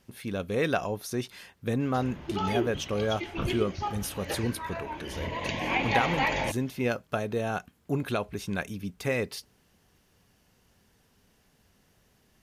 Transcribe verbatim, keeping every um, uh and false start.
vieler Wähler auf sich, wenn man die Mehrwertsteuer für Menstruationsprodukte senkt. Und damit sind wir bei der unglaublichen Naivität